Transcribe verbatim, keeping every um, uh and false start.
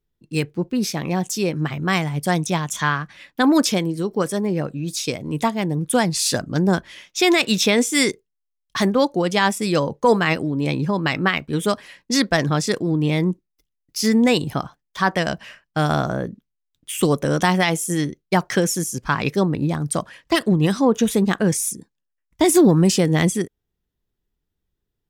也不必想要借买卖来赚价差。那目前你如果真的有余钱，你大概能赚什么呢？现在以前是很多国家是有购买五年以后买卖，比如说日本是五年之内它的呃所得大概是要课 百分之四十， 也跟我们一样重，但五年后就剩下二十。但是我们显然是